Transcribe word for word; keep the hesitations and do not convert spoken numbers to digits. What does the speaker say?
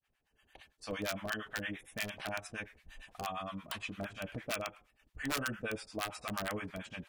So yeah, Mario Kart eight, fantastic. Um, I should mention I picked that up, pre-ordered this last summer. I always mention it